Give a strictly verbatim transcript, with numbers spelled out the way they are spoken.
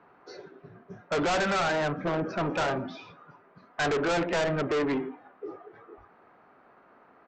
A gardener I am fluent sometimes, and a girl carrying a baby.